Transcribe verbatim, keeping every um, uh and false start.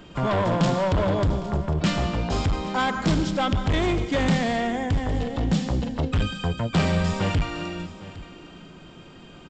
Oh, I couldn't stop thinking.